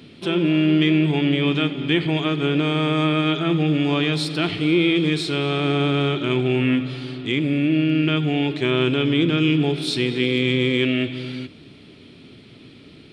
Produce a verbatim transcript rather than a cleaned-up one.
منهم يذبح أبناءهم ويستحيي نساءهم إنه كان من المفسدين